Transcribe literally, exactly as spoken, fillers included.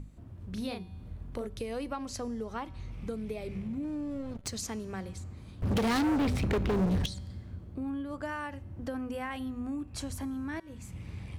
Bien, porque hoy vamos a un lugar donde hay muchos animales, grandes y pequeños. ¿Un lugar donde hay muchos animales?